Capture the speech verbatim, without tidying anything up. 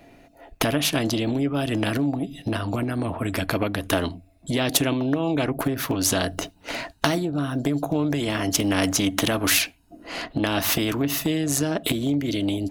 tarashangiremu ibaare na rumwe nangwa n'amahuri gakaba gatarimu. Yakira munonga arikwefuza ati ayibambe enkombe yanjye nagiitira busha, naferwe feza eyimbire ni